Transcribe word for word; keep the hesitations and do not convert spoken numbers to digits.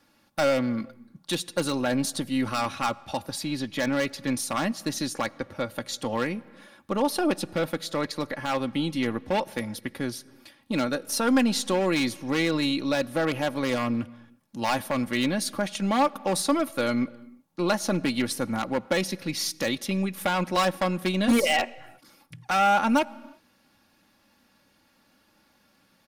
um, just as a lens to view how hypotheses are generated in science, this is like the perfect story. But also it's a perfect story to look at how the media report things, because, you know, that so many stories really led very heavily on life on Venus, question mark, or some of them, less ambiguous than that, were basically stating we'd found life on Venus. Yeah. Uh, and that